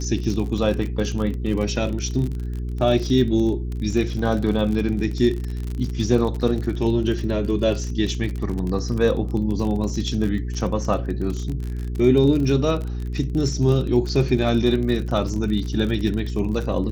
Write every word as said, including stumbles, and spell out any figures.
sekiz dokuz ay tek başıma gitmeyi başarmıştım. Ta ki bu vize final dönemlerindeki ilk vize notların kötü olunca finalde o dersi geçmek durumundasın ve okulun uzamaması için de büyük bir çaba sarf ediyorsun. Böyle olunca da fitness mı yoksa finallerim mi tarzında bir ikileme girmek zorunda kaldım.